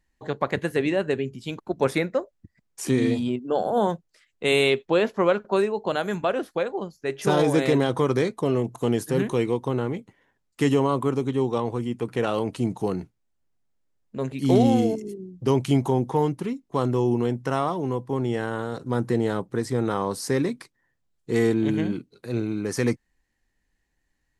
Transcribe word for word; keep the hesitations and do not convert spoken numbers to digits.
que paquetes de vida de veinticinco por ciento. Sí. Y no, eh, puedes probar el código Konami en varios juegos. De ¿Sabes hecho, de qué me en... acordé con, lo- con esto del Ujú, código Konami? Que yo me acuerdo que yo jugaba un jueguito que era Donkey Kong. Donkey Y Kong. Donkey Kong Country, cuando uno entraba, uno ponía, mantenía presionado Select, Uh, ujú. el, el,